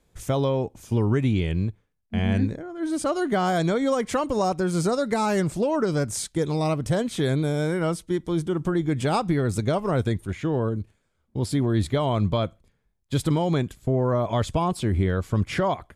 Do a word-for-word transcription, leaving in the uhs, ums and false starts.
fellow Floridian. And mm-hmm. you know, there's this other guy. I know you like Trump a lot. There's this other guy in Florida that's getting a lot of attention. Uh, you know, people, he's doing a pretty good job here as the governor, I think, for sure. And we'll see where he's going. But just a moment for uh, our sponsor here from Chalk.